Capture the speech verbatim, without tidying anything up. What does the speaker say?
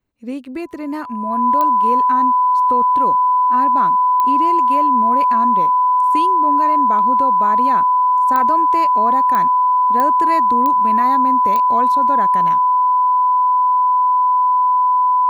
ᱨᱤᱜᱽᱵᱮᱫᱽ ᱨᱮᱱᱟᱜ ᱢᱚᱱᱰᱚᱞ ᱜᱮᱞ ᱟᱱ ᱥᱛᱳᱛᱨᱚ ᱟᱨᱵᱟᱝ ᱤᱨᱟᱹᱞ ᱜᱮᱞ ᱢᱚᱲᱮ ᱟᱱ ᱨᱮ, ᱥᱤᱧ ᱵᱚᱸᱜᱟ ᱨᱮᱱ ᱵᱟᱹᱦᱩ ᱫᱚ ᱵᱟᱨᱭᱟ ᱥᱟᱫᱚᱢ ᱛᱮ ᱚᱨ ᱟᱠᱟᱱ ᱨᱟᱸᱛ ᱨᱮ ᱫᱩᱲᱩᱵ ᱢᱮᱱᱟᱭᱟ ᱢᱮᱱᱛᱮ ᱚᱞ ᱥᱚᱫᱚᱨ ᱟᱠᱟᱱᱟ ᱾